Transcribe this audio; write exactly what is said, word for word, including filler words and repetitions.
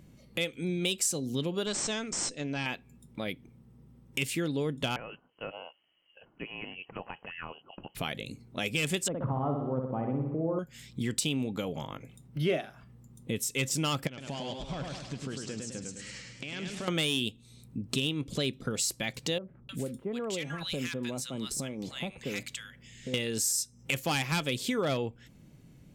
It makes a little bit of sense in that, like, if your lord dies fighting, like, if it's a cause worth fighting for, your team will go on. Yeah. It's it's not going to fall apart the first instance. And from a gameplay perspective, what generally, what generally happens, happens unless, unless I'm playing, I'm playing Hector, Hector is if I have a hero